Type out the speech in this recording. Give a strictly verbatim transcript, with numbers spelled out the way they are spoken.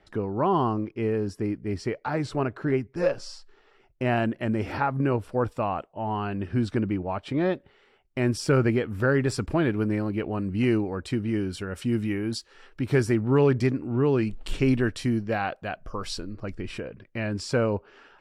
go wrong is they, they say, I just want to create this. And, and they have no forethought on who's going to be watching it. And so they get very disappointed when they only get one view or two views or a few views, because they really didn't really cater to that, that person like they should. And so